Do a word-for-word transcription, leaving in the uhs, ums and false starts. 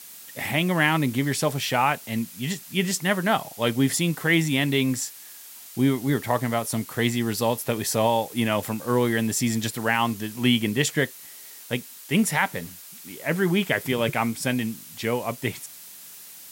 hang around and give yourself a shot, and you just you just never know. Like, we've seen crazy endings. We were, we were talking about some crazy results that we saw, you know, from earlier in the season, just around the league and district. Like, things happen every week. I feel like I'm sending Joe updates